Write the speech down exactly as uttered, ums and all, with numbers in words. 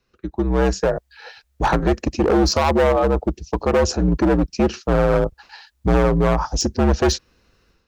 يكون واسع وحاجات كتير أوي صعبة أنا كنت مفكّرها أسهل من كده بكتير، ف ما ما حسّيت إن أنا فاشل.